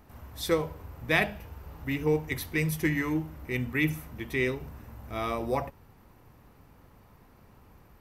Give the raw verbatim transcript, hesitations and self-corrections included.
So that, we hope, explains to you in brief detail uh, what